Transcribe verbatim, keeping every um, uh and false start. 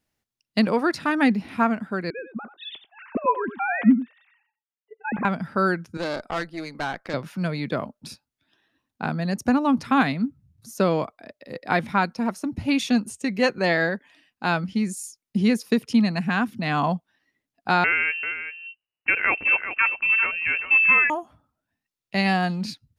And over time, I d haven't heard it as much. I haven't heard the arguing back of, "No, you don't." Um, and it's been a long time, so I I've had to have some patience to get there. Um, he's he is fifteen and a half now. Uh and